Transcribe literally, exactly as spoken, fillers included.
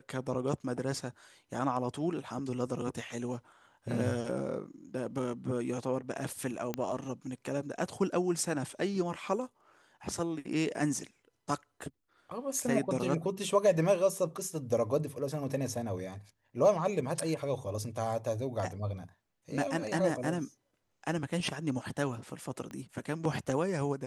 كدرجات مدرسة، يعني أنا على طول الحمد لله درجاتي حلوة. امم. آه، ب- ب- ب- يعتبر بقفل أو بقرب من الكلام ده، أدخل أول سنة في أي مرحلة يحصل لي إيه، أنزل طك، اه بس انا تلاقي ما كنتش ما الدرجات. كنتش واجع دماغي اصلا بقصه الدرجات دي في اولى ثانوي وثانيه ثانوي يعني. اللي هو يا معلم هات اي حاجه وخلاص، انت هت- هتوجع دماغنا. ما هي أنا اي حاجه أنا أنا وخلاص. أنا ما كانش عندي محتوى في الفترة دي، فكان محتوايا هو